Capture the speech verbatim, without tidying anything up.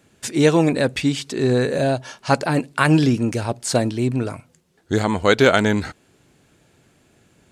Ehrungen erpicht. Er hat ein Anliegen gehabt sein Leben lang. Wir haben heute einen